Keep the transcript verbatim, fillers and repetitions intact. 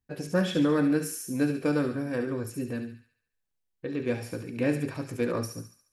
ما تسمعش ان هو الناس الناس بتوعنا بيروحوا يعملوا غسيل دم؟ ايه اللي بيحصل؟ الجهاز بيتحط فين اصلا؟